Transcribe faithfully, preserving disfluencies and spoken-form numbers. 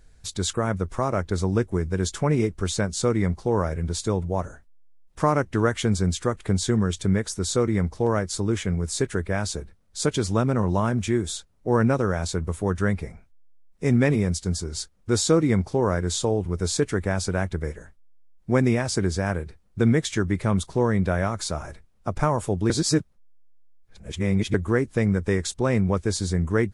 describe the product as a liquid that is twenty-eight percent sodium chloride in distilled water. Product directions instruct consumers to mix the sodium chloride solution with citric acid, such as lemon or lime juice, or another acid before drinking. In many instances, the sodium chloride is sold with a citric acid activator. When the acid is added, the mixture becomes chlorine dioxide, a powerful bleach. A great thing that they explain what this is in great